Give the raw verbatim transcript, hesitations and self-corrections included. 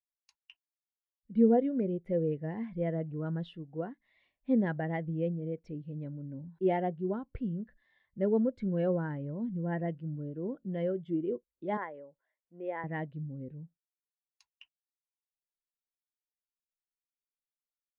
Riũa riumĩrĩte wega rĩa rangi wa macungwa, hena mbarathi yenyerete ihenya mũno ya rangi wa pink, naguo mũting'oe wayo nĩ wa rangi mwerũ, nayo njuĩrĩ yayo nĩ ya rangi mwerũ.